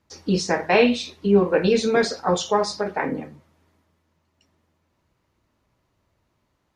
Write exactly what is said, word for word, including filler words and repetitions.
i serveis i organismes als quals pertanyen.